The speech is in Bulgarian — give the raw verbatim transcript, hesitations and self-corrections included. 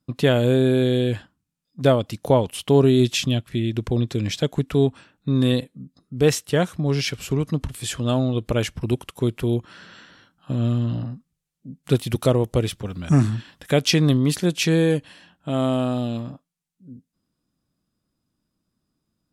Тя е... дава ти Cloud Storage, някакви допълнителни неща, които не... без тях можеш абсолютно професионално да правиш продукт, който а, да ти докарва пари според мен. Uh-huh. Така че не мисля, че а,